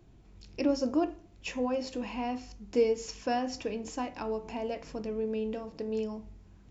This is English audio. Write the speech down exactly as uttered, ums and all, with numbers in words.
IT was A good choice to have this first to incite our palate for the remainder of the meal